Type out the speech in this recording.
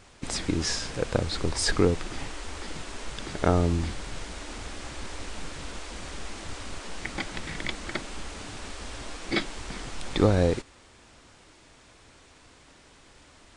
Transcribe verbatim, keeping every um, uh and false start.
It's piece that I was going to screw up. Um, do I